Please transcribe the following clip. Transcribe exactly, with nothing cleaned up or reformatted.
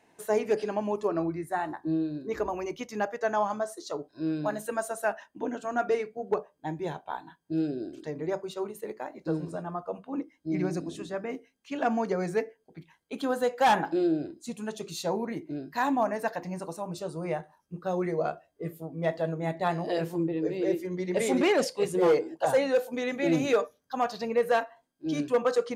Sasa hivi akina mama wote wanaulizana. Mm. Mimi kama mwenyekiti napita na wahamasisha huko. Mm. Wanasema sasa mbona tunaona bei kubwa? Naambia hapana. Mm. Tutaendelea kuishauri serikali, tutazungumza mm. na makampuni mm. ili waweze kushusha bei, kila mmoja aweze kupika. Ikiwezekana, mm. si tunachokishauri mm. kama wanaweza katengeneza kwa sababu wameshazoea mkao ule wa elfu mia tano mia tano, elfu mbili elfu mbili siku hizi. Sasa hiyo elfu mbili hiyo kama watatengeneza mm. kitu ambacho